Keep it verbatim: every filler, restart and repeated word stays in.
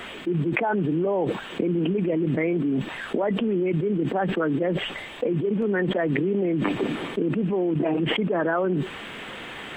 it becomes law and is legally binding. What we had in the past was just a gentleman's agreement. People would sit around